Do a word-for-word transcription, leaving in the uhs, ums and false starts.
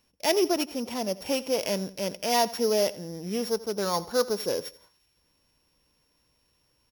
anybody can kind of take it and, and add to it and use it for their own purposes.